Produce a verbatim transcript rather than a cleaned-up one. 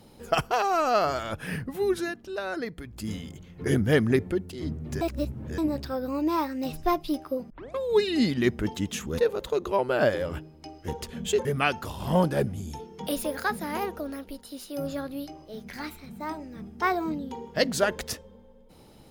Ah ah! Vous êtes là, les petits, et même les petites. C'est notre grand-mère, n'est-ce pas, Pico? Oui, les petites chouettes, c'est votre grand-mère. C'est ma grande amie. Et c'est grâce à elle qu'on habite ici aujourd'hui. Et grâce à ça, on n'a pas d'ennui. Exact.